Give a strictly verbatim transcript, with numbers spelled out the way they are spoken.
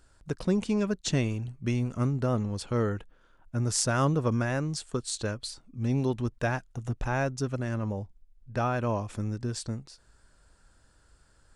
The clinking of a chain being undone was heard, and the sound of a man's footsteps, mingled with that of the pads of an animal, died off in the distance.